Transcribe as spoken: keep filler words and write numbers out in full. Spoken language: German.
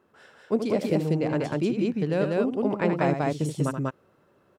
und die Erfindung der Anti-Babypille rund um ein weibliches Mann.